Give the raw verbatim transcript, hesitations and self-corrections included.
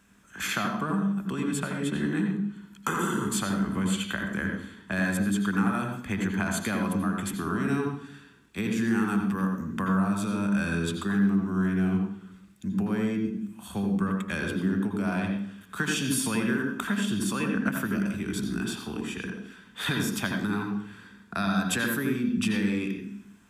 Chopra, I believe is how you say your name. Sorry, my voice just cracked there. As Miss Granada, Pedro Pascal as Marcus Moreno, Adriana Bar- Barraza as Grandma Moreno, Boyd Holbrook as Miracle Guy, Christian Slater, Christian Slater, I forgot he was in this, holy shit, as Techno, uh, Jeffrey J.